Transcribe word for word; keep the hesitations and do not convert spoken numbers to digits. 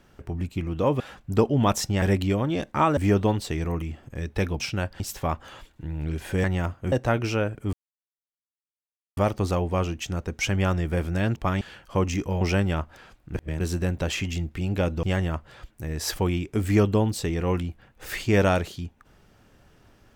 Republiki Ludowej do umacniania w regionie, ale wiodącej roli tego państwa w także warto zauważyć na te przemiany wewnętrzne. Chodzi o dążenia prezydenta Xi Jinpinga do zmiania swojej wiodącej roli w hierarchii